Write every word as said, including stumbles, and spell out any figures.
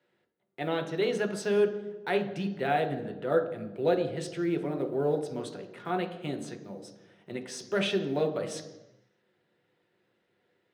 And on today's episode, I deep dive into the dark and bloody history of one of the world's most iconic hand signals, an expression loved by